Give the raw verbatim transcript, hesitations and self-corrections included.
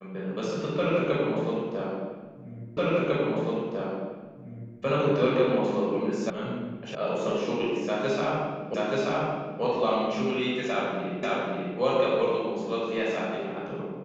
جنبنا، بس بتضطر تركب المواصلات وبتاع، إمم. بتضطر تركب المواصلات وبتاع. إمم. فأنا كنت باركب مواصلات باروح الساعة تمام، عشان أوصل شغلي الساعة تسعة الساعة تسعة وأطلع من شغلي تسعة بالليل تسعة بالليل وأركب برضه مواصلات فيها ساعتين لحد الرُبع.